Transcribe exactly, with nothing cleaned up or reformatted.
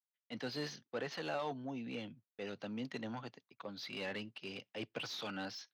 Entonces, por ese lado, muy bien, pero también tenemos que te considerar en que hay personas